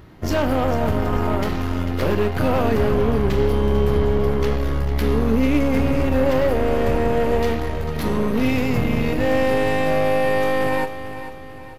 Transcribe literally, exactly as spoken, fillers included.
जहां पर कायम तू ही रे, तू ही